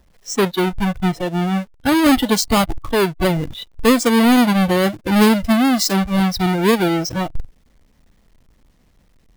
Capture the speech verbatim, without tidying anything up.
said J P P suddenly. I want you to stop at Cove Branch. There's a landing there that they need to use sometimes when the river is up.